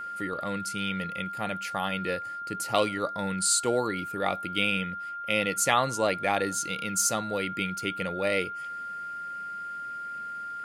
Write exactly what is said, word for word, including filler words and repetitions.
for your own team and, and kind of trying to to tell your own story throughout the game. And it sounds like that is in some way being taken away.